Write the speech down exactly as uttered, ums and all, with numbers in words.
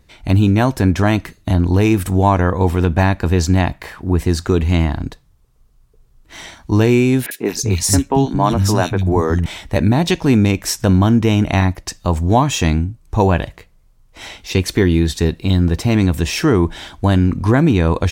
And he knelt and drank and laved water over the back of his neck with his good hand. Lave is a simple monosyllabic word that magically makes the mundane act of washing poetic. Shakespeare used it in The Taming of the Shrew when Gremio